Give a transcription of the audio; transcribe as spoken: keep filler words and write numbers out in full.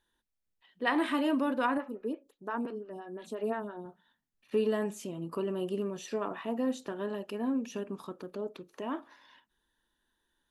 لأ أنا حاليًا برضه قاعدة في البيت، باعمل مشاريع freelance يعني كل ما ييجي لي مشروع أو حاجة أشتغلها كده بشوية مخططات وبتاع.